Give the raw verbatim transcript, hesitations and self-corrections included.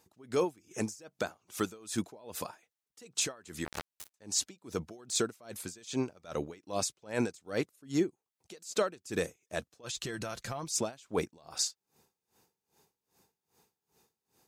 Wegovy and Zepbound for those who qualify. Take charge of your health and speak with a board-certified physician about a weight loss plan that's right for you. Get started today at plushcare.com slash weight loss.